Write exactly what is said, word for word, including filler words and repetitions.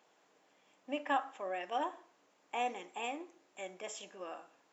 Makeup Forever, N and N and Desigual